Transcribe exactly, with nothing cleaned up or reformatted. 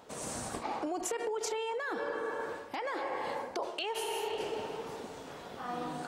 मुझसे पूछ रही है ना, है ना, तो इफ